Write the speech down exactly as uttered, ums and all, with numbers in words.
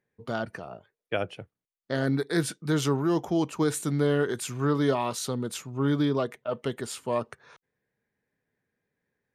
bad guy. Gotcha. And it's there's a real cool twist in there. It's really awesome. It's really like epic as fuck.